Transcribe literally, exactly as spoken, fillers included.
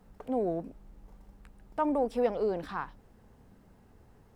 หนูต้องดูคิวอย่างอื่นค่ะ